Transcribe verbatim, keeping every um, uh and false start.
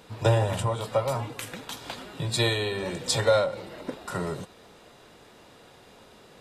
네, 좋아졌다가 이제 제가 그